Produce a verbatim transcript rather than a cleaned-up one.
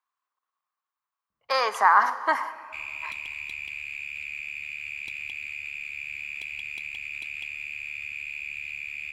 Esa.